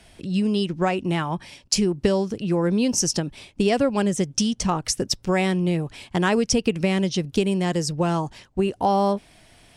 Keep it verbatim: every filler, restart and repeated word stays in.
you need right now to build your immune system. The other one is a detox that's brand new, and I would take advantage of getting that as well. We all